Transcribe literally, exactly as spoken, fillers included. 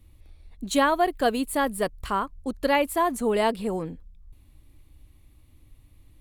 ज्यावर कवीचा जथ्था उतरायचा झोळ्या घेऊन.